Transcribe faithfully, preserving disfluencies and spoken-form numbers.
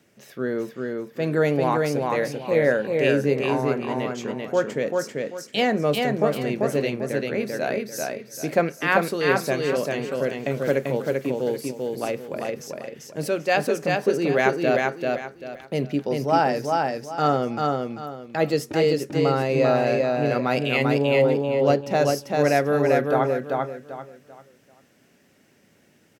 through through fingering, fingering locks of their hair, hair gazing, gazing on miniature, miniature portraits, portraits, and most and importantly, visiting, visiting their grave sites, become, become absolutely essential, essential and, crit- and critical, and critical to people's, people's life ways. ways. And so death and so is death completely, is completely wrapped, up, wrapped up in people's in lives. lives. Um, um, I just did, I just did my, uh, you know, my you know, annual, annual blood test, blood test, whatever, whatever, doctor, doctor, doctor.